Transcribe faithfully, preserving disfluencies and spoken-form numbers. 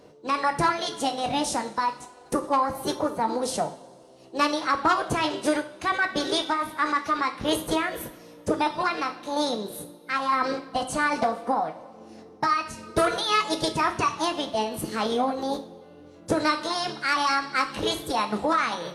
na not only generation but tuko siku za mwisho, na ni about time juu kama believers ama kama Christians tumekuwa na claims, I am the child of God, but dunia ikitafuta evidence haioni. Tuna claim I am a Christian. Why?